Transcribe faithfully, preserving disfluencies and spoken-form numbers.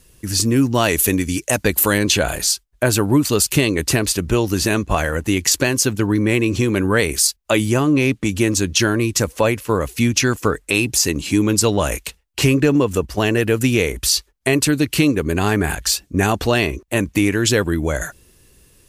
breathes new life into the epic franchise. As a ruthless king attempts to build his empire at the expense of the remaining human race, a young ape begins a journey to fight for a future for apes and humans alike. Kingdom of the Planet of the Apes. Enter the kingdom in IMAX, now playing, and theaters everywhere.